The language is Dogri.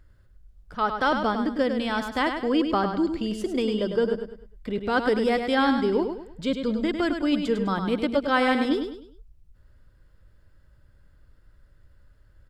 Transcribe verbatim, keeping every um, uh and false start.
खाता बंद करने आस्तै कोई बाद्धू फीस नेईं लग्गग। कृपा करियै ध्यान देओ जे तुं'दे पर कोई जुर्माने ते बकाया नेईं।